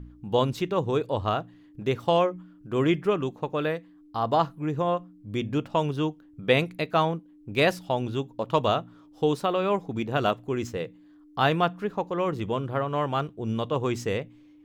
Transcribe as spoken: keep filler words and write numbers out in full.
বঞ্চিত হৈ অহা দেশৰ দৰিদ্ৰ লোকসকলে আৱাসগৃহ, বিদ্যুৎ সংযোগ, বেংক একাউণ্ট, গেছ সংযোগ অথবা শৌচালয়ৰ সুবিধা লাভ কৰিছে। আই মাতৃসকলৰ জীৱন ধাৰণৰ মান উন্নত হৈছে।